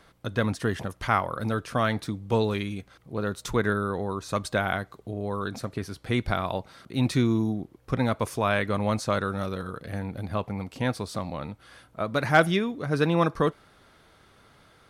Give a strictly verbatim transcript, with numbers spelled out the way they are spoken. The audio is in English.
a demonstration of power, and they're trying to bully, whether it's Twitter or Substack or in some cases PayPal, into putting up a flag on one side or another and, and helping them cancel someone. Uh, but have you, has anyone approached?